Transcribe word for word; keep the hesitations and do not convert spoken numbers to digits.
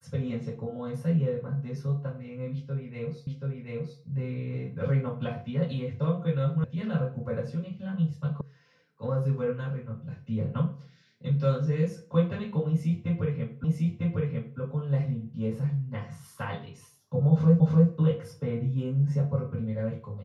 experiencia como esa y además de eso también he visto videos, visto videos de, de rinoplastia y esto aunque no es una rinoplastia, la recuperación es la misma como si fuera una rinoplastia, ¿no? Entonces, cuéntame cómo hiciste, por ejemplo, hiciste, por ejemplo, con las limpiezas nasales. ¿Cómo fue, cómo fue tu experiencia por primera vez con